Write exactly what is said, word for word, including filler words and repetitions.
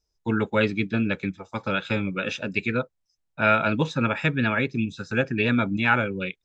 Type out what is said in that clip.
كله كويس جدا، لكن في الفتره الاخيره ما بقاش قد كده. آه انا بص، انا بحب نوعيه المسلسلات اللي هي مبنيه على روايه.